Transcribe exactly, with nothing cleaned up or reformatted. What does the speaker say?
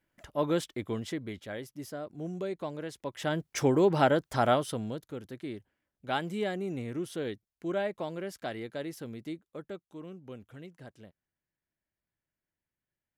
August एकुणशे बेचाळीस दिसा मुंबय काँग्रेस पक्षान छोडो भारत थाराव संमत करतकीर, गांधी आनी नेहरू सयत, पुराय काँग्रेस कार्यकारी समितीक अटक करून बंदखणींत घातले.